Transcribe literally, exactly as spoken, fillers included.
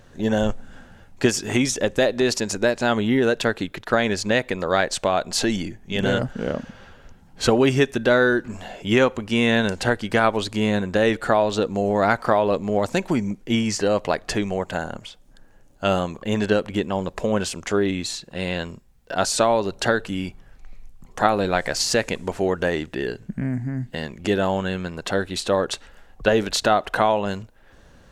you know, because he's at that distance at that time of year, that turkey could crane his neck in the right spot and see you, you know. Yeah, yeah. So we hit the dirt, yelp again, and the turkey gobbles again, and Dave crawls up more. I crawl up more. I think we eased up like two more times. Um, ended up getting on the point of some trees, and I saw the turkey probably like a second before Dave did, mm-hmm. and get on him, and the turkey starts. David stopped calling,